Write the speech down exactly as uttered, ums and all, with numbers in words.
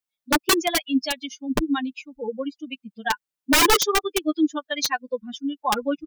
দক্ষিণ জেলা ইনচার্জ শম্ভু মানিক সহ বরিষ্ঠ ব্যক্তিত্বরা। মন্ডল সভাপতি গৌতম সরকারের স্বাগত ভাষণের পর বৈঠক